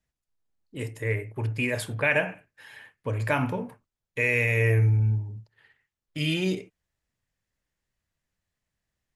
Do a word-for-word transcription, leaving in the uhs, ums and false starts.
este, curtida su cara por el campo. Eh, y